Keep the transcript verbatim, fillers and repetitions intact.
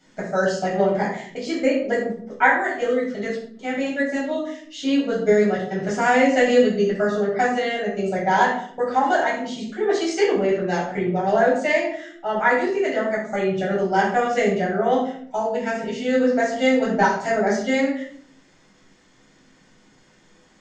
The first, like, long time like, she they like, I remember Hillary Clinton's campaign, for example, she was very much emphasized the idea would be the first woman president and things like that, where Kamala, I think she's pretty much she stayed away from that pretty well, I would say. Um, I do think the Democrat Party in general, the left, I would say in general, probably has an issue with messaging, with that type of messaging.